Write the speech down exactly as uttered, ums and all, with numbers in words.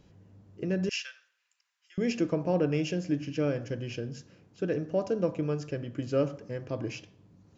In addition, he wished to compile the nation's literature and traditions so that important documents can be preserved and published.